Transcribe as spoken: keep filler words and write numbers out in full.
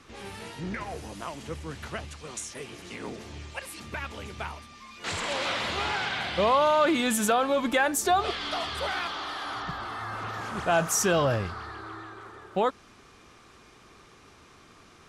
No amount of regret will save you. What is he babbling about? Oh, he used his own move against him? Oh, crap. That's silly. Poor